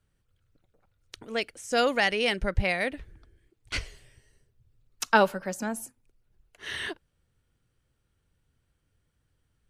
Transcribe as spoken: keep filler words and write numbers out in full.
like so ready and prepared. Oh, for Christmas?